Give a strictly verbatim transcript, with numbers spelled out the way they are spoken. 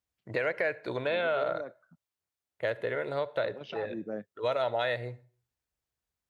دي بقى كانت خلي اغنيه، بالك. كانت تقريبا اللي هو ده بتاعت شعبي باين. الورقه معايا اهي.